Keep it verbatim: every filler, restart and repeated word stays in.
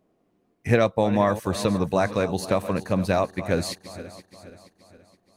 hit up Omar for some of the Black Label stuff when it comes out, because